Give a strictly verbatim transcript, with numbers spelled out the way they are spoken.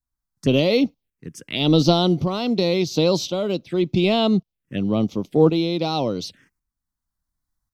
Today, it's Amazon Prime Day. Sales start at three p.m. and run for forty-eight hours.